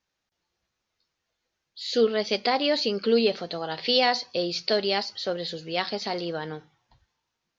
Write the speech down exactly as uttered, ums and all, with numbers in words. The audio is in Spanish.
Sus recetarios incluye fotografías e historias sobre sus viajes al Líbano.